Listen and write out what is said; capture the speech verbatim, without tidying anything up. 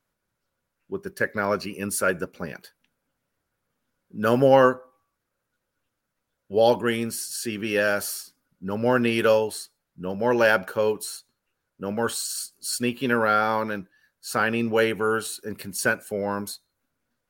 with the technology inside the plant. No more Walgreens, C V S, no more needles, no more lab coats, no more s- sneaking around and signing waivers and consent forms.